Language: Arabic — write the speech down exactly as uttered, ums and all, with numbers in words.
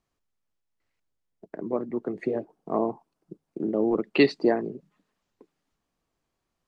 برضو كان فيها اه لو ركزت يعني.